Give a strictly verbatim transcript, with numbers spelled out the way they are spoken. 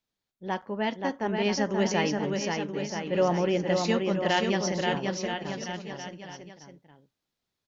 La coberta també és a dues aigües, però amb orientació contrària al central.